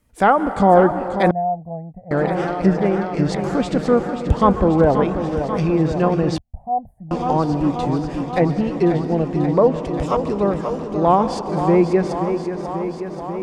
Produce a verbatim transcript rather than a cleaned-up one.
Found the card, and now I'm going to air it. His name is Christopher Pomparelli. He is known as Pompsy on YouTube, and he is one of the most popular Las Vegas